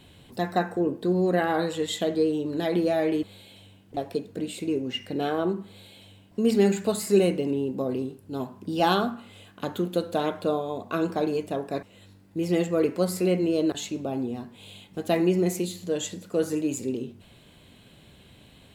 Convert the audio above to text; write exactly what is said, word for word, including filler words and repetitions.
taká kultúra, že všade im naliali. A keď prišli už k nám, my sme už poslední boli. No, ja a túto táto Anka Lietavka. My sme už boli poslední na šíbania. No tak my sme si to všetko zlizli.